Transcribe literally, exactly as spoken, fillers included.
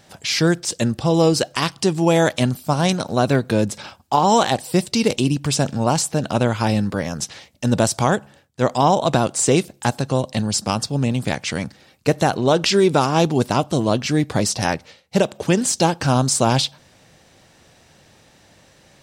shirts and polos, activewear, and fine leather goods, all at fifty to eighty percent less than other high-end brands. And the best part? They're all about safe, ethical, and responsible manufacturing. Get that luxury vibe without the luxury price tag. Hit up quince.com slash